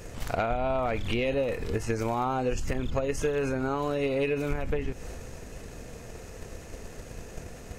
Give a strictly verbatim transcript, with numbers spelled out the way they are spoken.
Oh, I get it. This is why there's ten places and only eight of them have pages.